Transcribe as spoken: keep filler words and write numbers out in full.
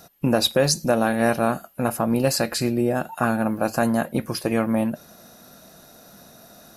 Després de la guerra la família s'exilia a Gran Bretanya i posteriorment a França.